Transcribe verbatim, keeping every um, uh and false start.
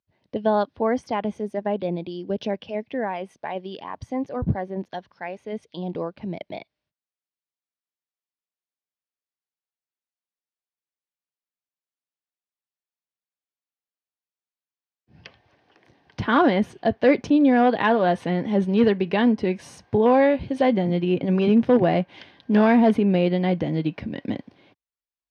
Develop four statuses of identity, which are characterized by the absence or presence of crisis and or commitment. Thomas, a thirteen-year-old adolescent, has neither begun to explore his identity in a meaningful way, nor has he made an identity commitment.